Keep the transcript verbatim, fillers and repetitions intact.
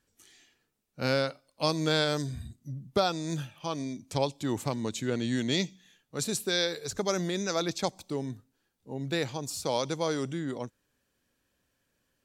Eh, han, eh, Ben, han talte jo tjuende juni, og jeg, synes det, jeg skal bare minne veldig kjapt om, om det han sa. Det var jo du...